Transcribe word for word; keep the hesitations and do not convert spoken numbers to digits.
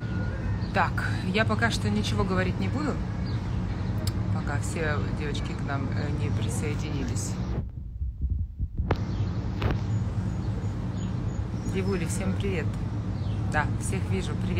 Так, я пока что ничего говорить не буду, пока все девочки к нам не присоединились. Девули, всем привет. Да, всех вижу, привет.